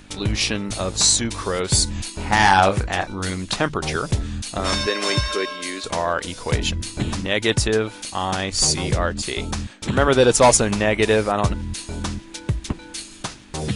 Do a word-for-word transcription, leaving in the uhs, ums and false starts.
solution of sucrose have at room temperature, um, then we could use our equation. Negative I C R T. Remember that it's also negative. I don't